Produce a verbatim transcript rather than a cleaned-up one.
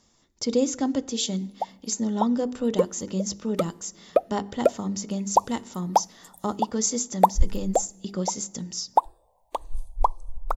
Today's competition is no longer products against products, but platforms against platforms or ecosystems against ecosystems.